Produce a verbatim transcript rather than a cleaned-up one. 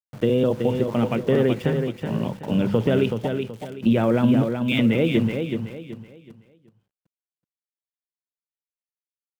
de oposición, con la parte derecha, con, con el socialista, y hablan muy bien de ellos.